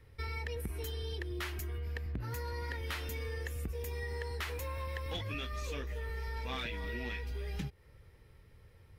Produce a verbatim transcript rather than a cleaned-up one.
Open up the circle, volume one.